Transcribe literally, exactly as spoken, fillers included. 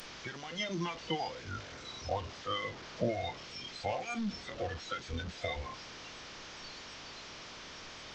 перманентно актуальна. От по словам, которые, кстати, написала